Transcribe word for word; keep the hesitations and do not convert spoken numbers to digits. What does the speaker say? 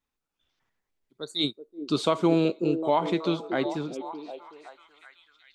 Tipo assim, tu sofre um, um corte e tu, aí tu,